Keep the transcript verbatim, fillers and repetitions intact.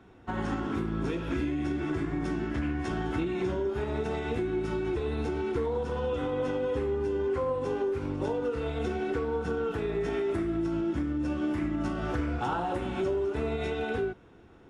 with you.